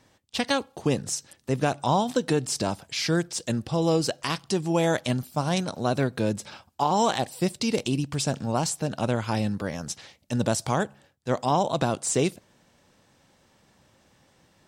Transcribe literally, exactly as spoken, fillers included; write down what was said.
Check out Quince. They've got all the good stuff, shirts and polos, activewear, and fine leather goods, all at fifty to eighty percent less than other high-end brands. And the best part? They're all about safe.